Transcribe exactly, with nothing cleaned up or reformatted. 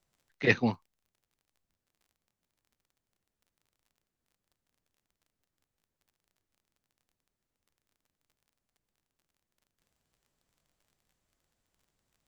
que es un...